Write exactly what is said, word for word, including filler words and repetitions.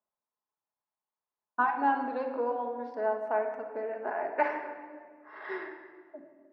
Aynen direkt o olmuş ya Sertab Erener.